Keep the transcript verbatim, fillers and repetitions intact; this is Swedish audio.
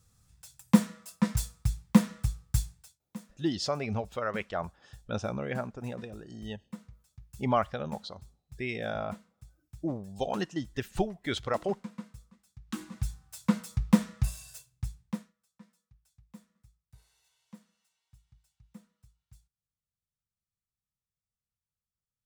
Lysande inhopp förra veckan, men sen har det ju hänt en hel del i, i marknaden också. Det är ovanligt lite fokus på rapport.